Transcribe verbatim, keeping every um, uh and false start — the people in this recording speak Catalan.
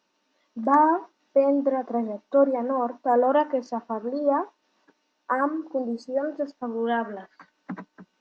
Va prendre trajectòria nord alhora que s'afeblia amb condicions desfavorables.